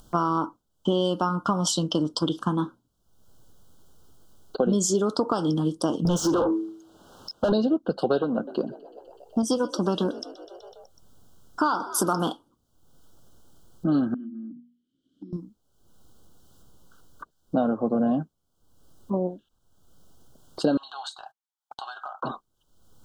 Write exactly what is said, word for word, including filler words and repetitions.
は定番かもしれんけど鳥かな。鳥。メジロとかになりたい。メジロ。メジロって飛べるんだっけ？メジロ飛べる。かツバメ。うんうんうん。なるほどね。ちなみにどうして？飛べるからか。